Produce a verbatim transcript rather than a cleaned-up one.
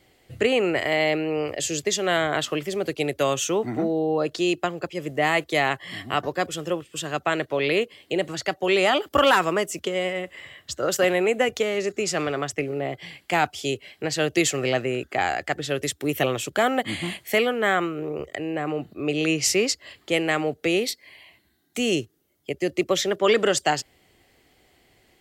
Πριν ε, σου ζητήσω να ασχοληθείς με το κινητό σου, mm-hmm. που εκεί υπάρχουν κάποια βιντεάκια mm-hmm. από κάποιους ανθρώπους που σε αγαπάνε πολύ. Είναι βασικά πολύ, αλλά προλάβαμε έτσι και στο, στο ενενήντα και ζητήσαμε να μας στείλουν κάποιοι, να σε ρωτήσουν δηλαδή κά, κάποιες ερωτήσεις που ήθελα να σου κάνουν. Mm-hmm. Θέλω να, να μου μιλήσεις και να μου πεις τι, γιατί ο τύπος είναι πολύ μπροστά.